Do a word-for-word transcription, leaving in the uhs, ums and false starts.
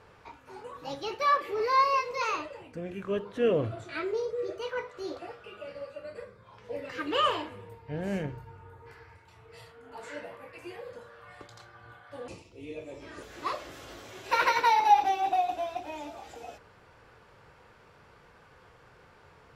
দেখে তো ফুল হয়ে গেছে। তুমি কি করছো? আমি পিঠে করছি। খাবে? হুম।